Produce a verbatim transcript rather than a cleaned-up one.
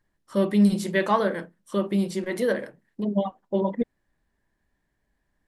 和比你级别高的人和比你级别低的人。那么我们可以